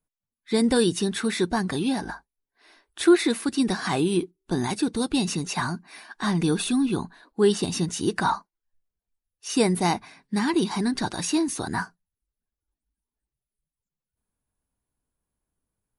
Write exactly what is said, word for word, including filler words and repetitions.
人都已经出事半个月了，出事附近的海域本来就多变性强，暗流汹涌，危险性极高。现在哪里还能找到线索呢？